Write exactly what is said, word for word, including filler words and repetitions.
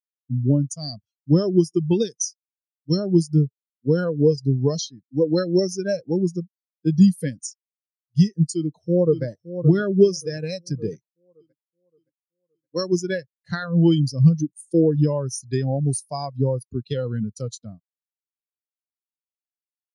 one time. Where was the blitz? Where was the where was the rushing? Where, where was it at? What was the, the defense? Getting to the quarterback. Where was that at today? Where was it at? Kyron Williams, one hundred four yards today, almost five yards per carry and a touchdown.